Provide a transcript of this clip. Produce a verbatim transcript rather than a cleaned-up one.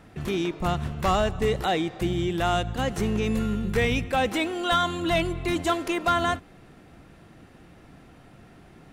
Gipa bad aiti la ka jingim gei ka jinglam lenti jongki balat